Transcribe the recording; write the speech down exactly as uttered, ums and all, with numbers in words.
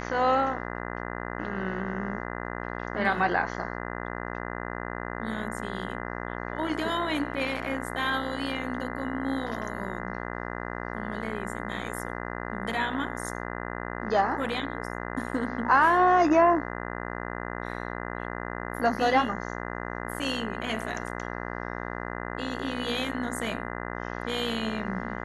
eso mmm, era malazo. No, sí. Últimamente he estado viendo como, ¿cómo le dicen a eso? Dramas ¿Ya? coreanos. Ah, ya. Los Sí, doramas. sí, esas. Y, y bien, no sé. eh,